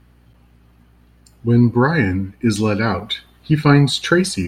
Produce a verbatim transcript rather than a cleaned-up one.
When Brian is let out, he finds Tracy.